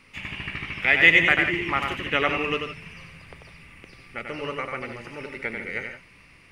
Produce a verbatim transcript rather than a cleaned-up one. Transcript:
Kayaknya ini tadi masuk ke dalam mulut. Nggak tahu mulut apa nih, masa mulut ikan juga ya?